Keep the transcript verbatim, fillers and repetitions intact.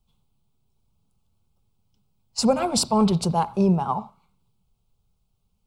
So when I responded to that email,